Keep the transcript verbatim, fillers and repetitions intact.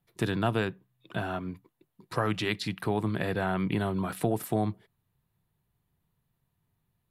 did another um, project, you'd call them, at um, you know, in my fourth form.